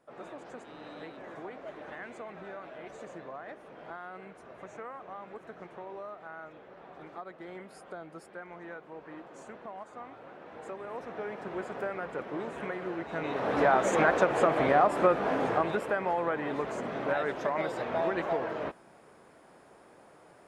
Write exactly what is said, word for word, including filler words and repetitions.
This was just a quick hands-on here on H T C Vive, and for sure um, with the controller and in other games than this demo here, it will be super awesome. So we're also going to visit them at the booth. Maybe we can yeah snatch up something else, but um, this demo already looks very promising, really cool.